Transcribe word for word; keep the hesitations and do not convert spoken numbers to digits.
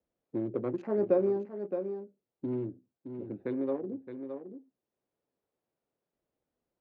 إمم، طب ما فيش حاجة طب ما فيش تانية؟ حاجة تانية؟ إمم، في إمم، الفيلم ده برضه؟ في الفيلم ده برضه؟